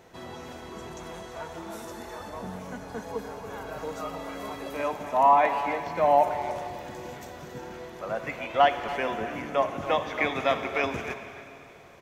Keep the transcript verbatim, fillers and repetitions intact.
Bill, bye, she in stock. Well, I think he'd like to build it. He's not, not skilled enough to build it.